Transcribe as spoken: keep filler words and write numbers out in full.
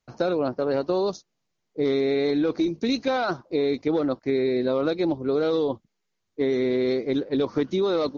Buenas tardes, buenas tardes a todos. Eh, lo que implica eh, que, bueno, que la verdad que hemos logrado eh, el, el objetivo de vacunar